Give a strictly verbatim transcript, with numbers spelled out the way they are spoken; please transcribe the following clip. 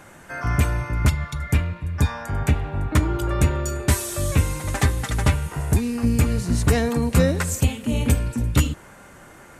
Weezy skanker.